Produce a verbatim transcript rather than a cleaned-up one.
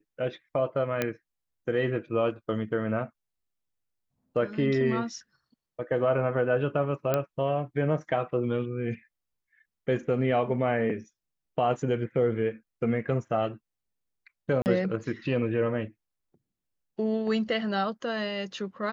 Acho que falta mais três episódios pra mim terminar. Só Ai, que que, massa. só que agora, na verdade, eu tava só, só vendo as capas mesmo e pensando em algo mais fácil de absorver. Também cansado. Você anda É, assistindo, geralmente? o Internauta é True Crime?